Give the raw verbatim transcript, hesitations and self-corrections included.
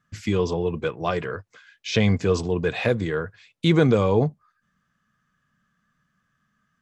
feels a little bit lighter. Shame feels a little bit heavier, even though